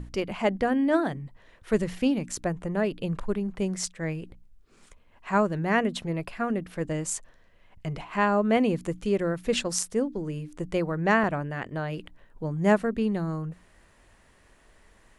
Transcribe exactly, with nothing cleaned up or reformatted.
it had done none, for the Phoenix spent the night in putting things straight. How the management accounted for this, and how many of the theater officials still believed that they were mad on that night, will never be known.